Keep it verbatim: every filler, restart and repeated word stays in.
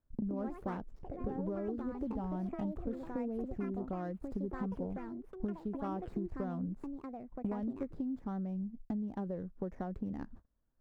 Nor slept, but rose with the dawn and pushed her way through the guards to the temple, where she saw two thrones, one for King Charming and the other for Troutina.